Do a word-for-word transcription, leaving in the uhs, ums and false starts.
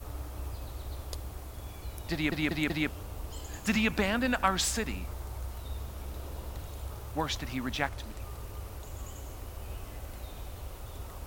Did he, did he, did he, did he, did he abandon our city? Worse, did he reject me?